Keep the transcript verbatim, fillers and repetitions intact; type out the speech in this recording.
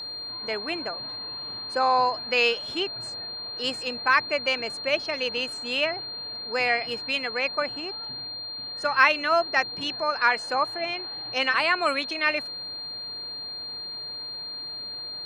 their windows. So the heat is impacted them, especially this year, where it's been a record heat. So I know that people are suffering, and I am originally